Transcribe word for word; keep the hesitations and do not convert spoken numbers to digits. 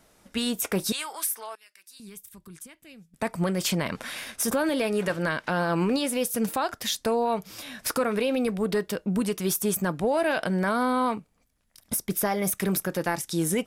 пить, какие условия, какие есть факультеты. Так мы начинаем. Светлана Леонидовна, мне известен факт, что в скором времени будет, будет вестись набор на специальность крымско-татарский язык